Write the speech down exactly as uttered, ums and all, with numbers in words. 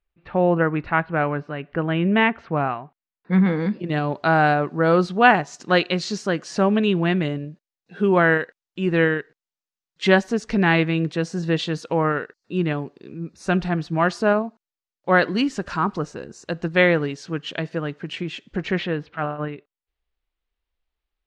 told or we talked about was like Ghislaine Maxwell, mm-hmm. you know, uh, Rose West. Like, it's just like so many women who are either just as conniving, just as vicious, or, you know, sometimes more so, or at least accomplices at the very least, which I feel like Patricia, Patricia is probably